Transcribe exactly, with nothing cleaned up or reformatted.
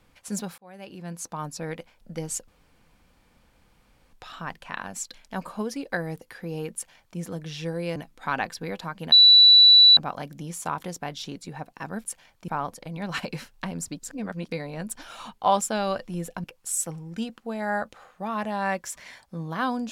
since before they even sponsored this podcast. Now, Cozy Earth creates these luxuriant products. We are talking about like the softest bed sheets you have ever felt in your life. I'm speaking from experience. Also, these um, sleepwear products, lounge